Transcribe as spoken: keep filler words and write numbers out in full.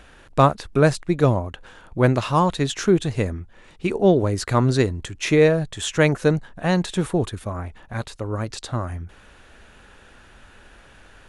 But, blessed be God, when the heart is true to him, he always comes in to cheer, to strengthen, and to fortify at the right time.